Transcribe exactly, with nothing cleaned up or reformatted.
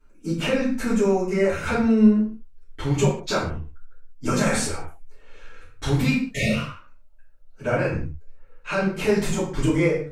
이 켈트족의 한 부족장 여자였어요. 부디카라는 한 켈트족 부족의